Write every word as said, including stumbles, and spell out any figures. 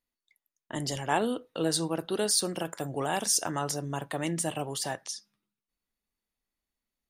En general, les obertures són rectangulars amb els emmarcaments arrebossats.